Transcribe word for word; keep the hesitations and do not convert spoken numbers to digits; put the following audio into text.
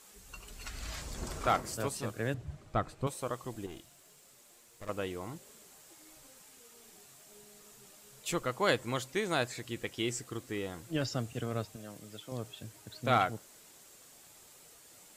Так, сто... да, всем привет. Так, сто сорок рублей. Продаем. Чё, какое? Может, ты знаешь какие-то кейсы крутые? Я сам первый раз на нем зашел вообще. Так, так